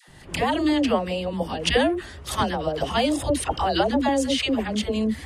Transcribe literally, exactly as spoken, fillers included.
گرم جامعه مهاجر، خانواده‌های خود، فعالان ورزشی و همچنین